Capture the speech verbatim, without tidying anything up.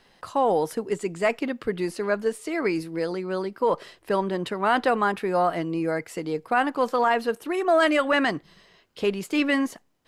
Coles, who is executive producer of the series. Really, really cool. Filmed in Toronto, Montreal, and New York City. It chronicles the lives of three millennial women. Katie Stevens,